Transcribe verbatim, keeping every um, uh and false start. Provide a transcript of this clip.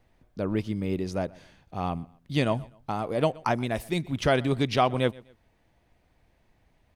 that Ricky made is that, um, you know, uh, I don't. I mean, I think we try to do a good job when we have